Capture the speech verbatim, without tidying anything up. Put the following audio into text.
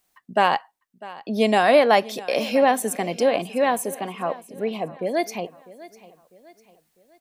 But, but you know, like you know, who else is going to do it, and who else is going to help rehabilitate